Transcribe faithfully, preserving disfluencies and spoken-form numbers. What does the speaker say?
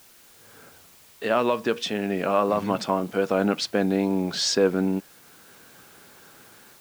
Yeah, I love the opportunity. I love mm-hmm. my time in Perth. I ended up spending seven,